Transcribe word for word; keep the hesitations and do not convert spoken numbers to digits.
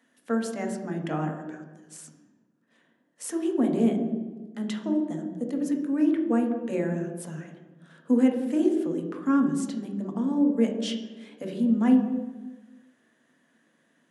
First ask my daughter about this." So he went in and told them that there was a great white bear outside who had faithfully promised to make them all rich if he might